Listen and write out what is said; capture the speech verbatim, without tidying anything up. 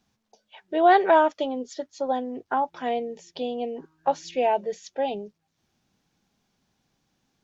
We went rafting in Switzerland and alpine skiing in Austria this spring.